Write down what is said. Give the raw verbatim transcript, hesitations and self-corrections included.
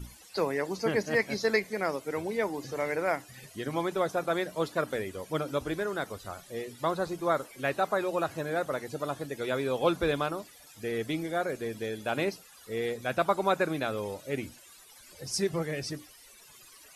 Y a gusto que estoy aquí seleccionado, pero muy a gusto, la verdad. Y en un momento va a estar también Óscar Pereiro. Bueno, lo primero una cosa, eh, vamos a situar la etapa y luego la general para que sepa la gente que hoy ha habido golpe de mano de Vingegaard, del de, de danés. Eh, ¿La etapa cómo ha terminado, Eri? Sí, porque si